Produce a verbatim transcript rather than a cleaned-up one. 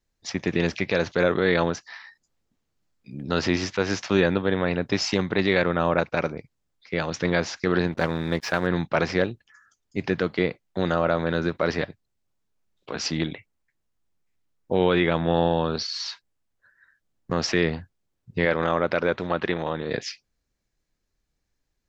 Si te tienes que quedar a esperar, pero digamos, no sé si estás estudiando, pero imagínate siempre llegar una hora tarde. Que digamos tengas que presentar un examen, un parcial, y te toque una hora menos de parcial. Posible. O digamos, no sé, llegar una hora tarde a tu matrimonio y así.